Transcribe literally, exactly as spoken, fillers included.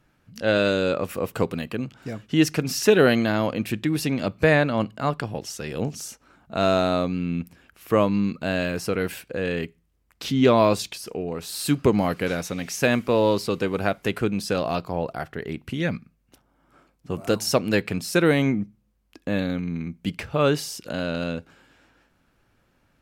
uh, of, of Copenhagen. Yeah. He is considering now introducing a ban on alcohol sales um, from uh, sort of uh, kiosks or supermarket, as an example. So they would have they couldn't sell alcohol after eight p.m. So wow. that's something they're considering um, because. Uh,